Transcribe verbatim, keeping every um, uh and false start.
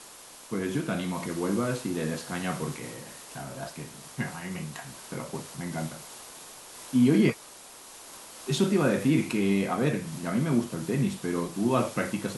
Pues yo te animo a que vuelvas y le des caña porque la verdad es que a mí me encanta, te lo juro, me encanta. Y oye, eso te iba a decir que, a ver, a mí me gusta el tenis, pero tú practicas